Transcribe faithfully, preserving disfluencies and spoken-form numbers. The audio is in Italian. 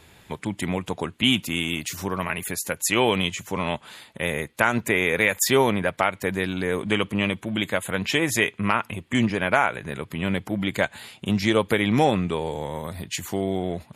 tutti molto colpiti, ci furono manifestazioni, ci furono eh, tante reazioni da parte del, dell'opinione pubblica francese, ma più in generale dell'opinione pubblica in giro per il mondo. Ci fu